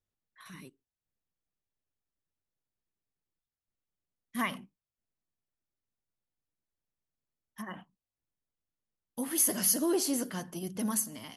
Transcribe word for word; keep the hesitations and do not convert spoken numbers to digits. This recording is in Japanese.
はい。はい。はい。オフィスがすごい静かって言ってますね。